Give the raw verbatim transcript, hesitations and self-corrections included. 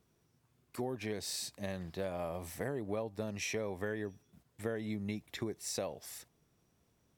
gorgeous and uh, very well done show, very very unique to itself.